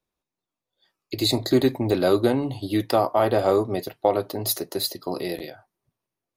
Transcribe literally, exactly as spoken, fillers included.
It is included in the Logan, Utah-Idaho Metropolitan Statistical Area.